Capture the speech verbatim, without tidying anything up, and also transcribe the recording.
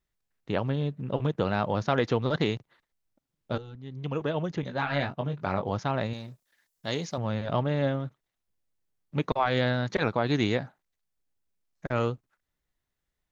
Thì ông mới ông mới tưởng là ủa sao lại trùng nữa thì ừ, nhưng, nhưng mà lúc đấy ông mới chưa nhận ra ấy à, ông mới bảo là ủa sao lại đấy, xong rồi ông mới mới coi ờ, chắc là coi cái gì á. Ừ,